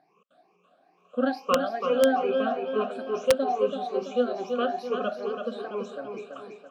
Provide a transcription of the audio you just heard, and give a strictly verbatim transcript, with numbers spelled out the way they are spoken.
Correspon a la mesura de l'execució de la legislació de l'Estat sobre productes fitosanitaris.